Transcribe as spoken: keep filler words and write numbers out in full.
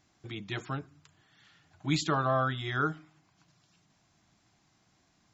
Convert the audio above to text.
be different. We start our year